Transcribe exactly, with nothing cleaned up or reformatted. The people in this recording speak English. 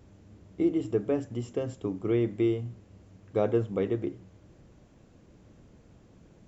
it is the best distance to Gardens by the Bay